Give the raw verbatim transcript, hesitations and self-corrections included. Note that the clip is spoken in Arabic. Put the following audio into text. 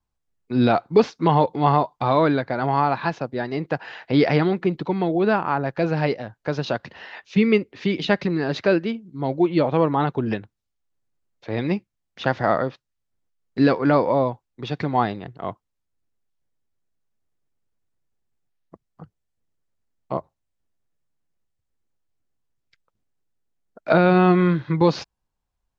لا بص، ما هو ما هو هقول لك انا، ما هو على حسب يعني انت. هي هي ممكن تكون موجوده على كذا هيئه كذا شكل. في من في شكل من الاشكال دي موجود يعتبر معانا كلنا. فاهمني؟ مش عارف عرفت. لو لو اه بشكل معين يعني اه. اه أم بص،